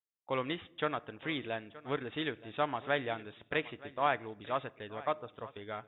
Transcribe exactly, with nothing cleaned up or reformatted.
Kolumnist Jonathan Freedland võrdles hiljuti samas väljaandes Brexitit aegluubis aset leidva katastroofiga